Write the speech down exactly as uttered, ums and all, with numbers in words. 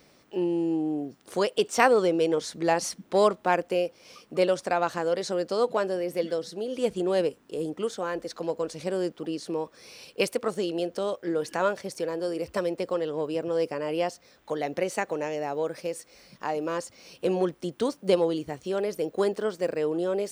mmm, fue echado de menos Blas por parte de los trabajadores, sobre todo cuando desde el dos mil diecinueve e incluso antes como consejero de Turismo este procedimiento lo estaban gestionando directamente con el Gobierno de Canarias, con la empresa, con Águeda Borges, además en multitud de movilizaciones, de encuentros, de reuniones